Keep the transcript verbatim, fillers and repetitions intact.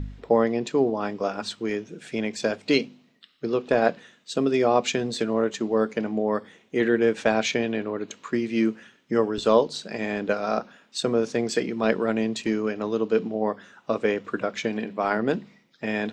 pouring into a wine glass with Phoenix F D. We looked at some of the options in order to work in a more iterative fashion in order to preview your results, and uh, some of the things that you might run into in a little bit more of a production environment. And